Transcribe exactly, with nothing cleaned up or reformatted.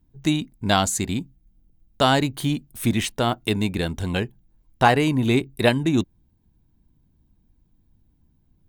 the Nasiri, താരിഖി Firishta എന്നീ ഗ്രന്ഥങ്ങൾ തരൈനിലെ രണ്ട് യുദ്ധ